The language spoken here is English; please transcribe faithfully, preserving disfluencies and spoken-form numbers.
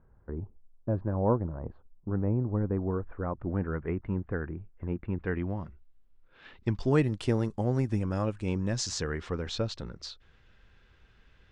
as now organized, remained where they were throughout the winter of eighteen thirty and eighteen thirty-one, employed in killing only the amount of game necessary for their sustenance.